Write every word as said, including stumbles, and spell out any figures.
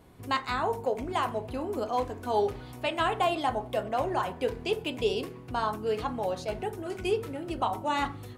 Mà Áo cũng là một chú ngựa ô thực thụ. Phải nói đây là một trận đấu loại trực tiếp kinh điển mà người hâm mộ sẽ rất nuối tiếc nếu như bỏ qua.